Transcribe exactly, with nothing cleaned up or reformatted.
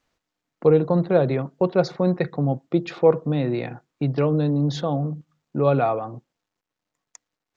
Por el contrario, otras fuentes como Pitchfork Media y Drowning in Sound lo alaban.